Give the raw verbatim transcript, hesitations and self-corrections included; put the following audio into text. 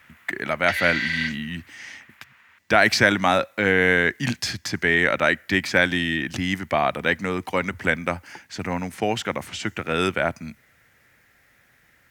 eller i hvert fald i... Der er ikke særlig meget øh, ilt tilbage, og der er ikke, det er ikke særlig levebart, og der er ikke noget grønne planter. Så der var nogle forskere, der forsøgte at redde verden